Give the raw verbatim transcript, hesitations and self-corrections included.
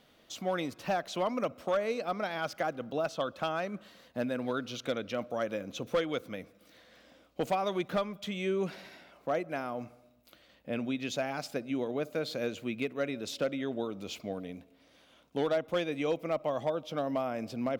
this morning's text. So I'm going to pray. I'm going to ask God to bless our time, and then we're just going to jump right in. So pray with me. Well, Father, we come to you right now, and we just ask that you are with us as we get ready to study your word this morning. Lord, I pray that you open up our hearts and our minds, and my